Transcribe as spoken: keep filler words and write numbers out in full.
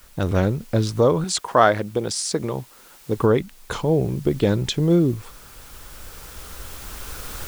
And then, as though his cry had been a signal, the great cone began to move.